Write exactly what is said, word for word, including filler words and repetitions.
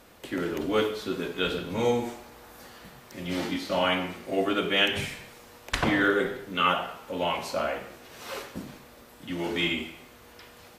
Cure the wood so that it doesn't move. And you will be sawing over the bench here, not alongside. You will be